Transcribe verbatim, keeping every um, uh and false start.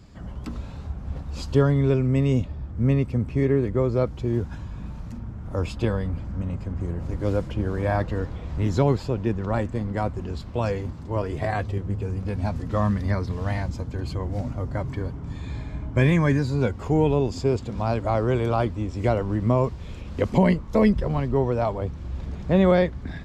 steering little mini mini computer that goes up to, or steering mini computer that goes up to your reactor. And he's also did the right thing, got the display. Well, he had to because he didn't have the Garmin. He has the Lowrance up there, so it won't hook up to it. But anyway, this is a cool little system. I, I really like these. You got a remote. You point, think, I want to go over that way. Anyway.